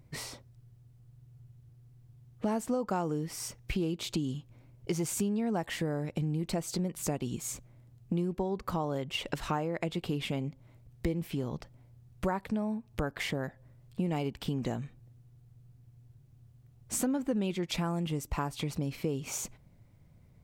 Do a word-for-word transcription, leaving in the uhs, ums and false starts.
Laszlo Gallus, P H D, is a senior lecturer in New Testament Studies, Newbold College of Higher Education, Binfield, Bracknell, Berkshire, United Kingdom. Some of the major challenges pastors may face